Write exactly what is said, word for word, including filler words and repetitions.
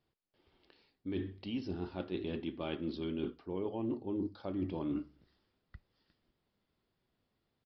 Mit dieser hatte er die beiden Söhne Pleuron und Kalydon.